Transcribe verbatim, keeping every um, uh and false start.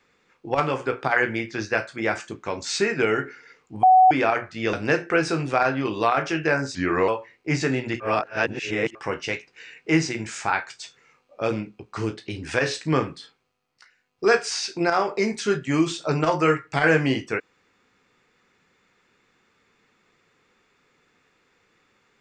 one of the parameters that we have to consider when we are dealing net present value larger than zero is an indicator that the project is in fact a good investment. Let's now introduce another parameter.